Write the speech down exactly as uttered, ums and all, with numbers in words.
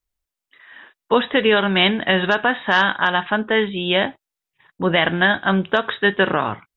Posteriorment es va passar a la fantasia moderna amb tocs de terror.